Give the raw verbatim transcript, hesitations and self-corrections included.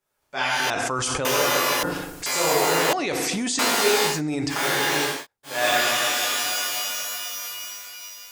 back to that first pillar. So there's only a few situations in the entire game that